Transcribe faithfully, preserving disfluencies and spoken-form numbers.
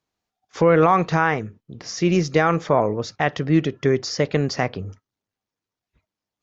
For a long time, the city's downfall was attributed to its second sacking.